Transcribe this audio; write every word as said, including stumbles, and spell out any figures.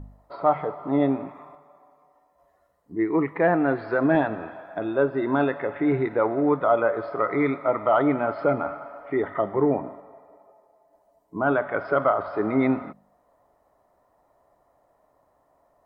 صح اتنين بيقول كان الزمان الذي ملك فيه داود على إسرائيل أربعين سنة في حبرون، ملك سبع سنين